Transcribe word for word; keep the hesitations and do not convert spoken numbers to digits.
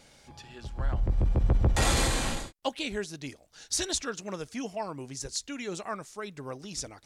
into his realm. Okay, here's the deal. Sinister is one of the few horror movies that studios aren't afraid to release in October.